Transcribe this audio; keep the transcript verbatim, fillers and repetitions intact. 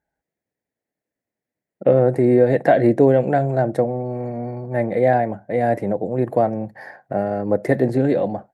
Ờ, thì, ờ, hiện tại thì tôi cũng đang làm trong ngành A I mà, A I thì nó cũng liên quan, ờ, mật thiết đến dữ liệu mà.